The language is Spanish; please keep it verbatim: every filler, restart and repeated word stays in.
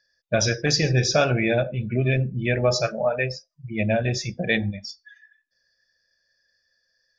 Las especies de "Salvia" incluyen hierbas anuales, bienales y perennes.